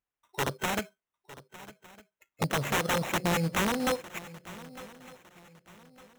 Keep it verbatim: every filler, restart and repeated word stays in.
cortar, cortar, y pasar a un segmento uno.